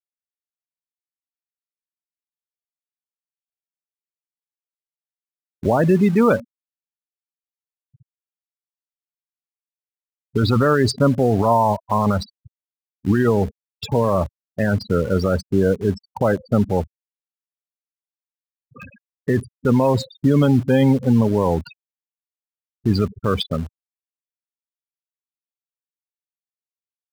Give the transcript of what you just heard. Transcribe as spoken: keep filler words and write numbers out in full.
Why did he do it? There's a very simple, raw, honest, real Torah answer as I see it. It's quite simple. It's the most human thing in the world. He's a person.